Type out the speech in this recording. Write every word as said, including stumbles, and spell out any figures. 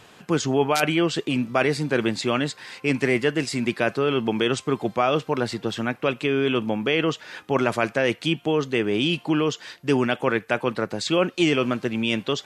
pues hubo varios, in, varias intervenciones, entre ellas del sindicato de los bomberos, preocupados por la situación actual que viven los bomberos, por la falta de equipos, de vehículos, de una correcta contratación y de los mantenimientos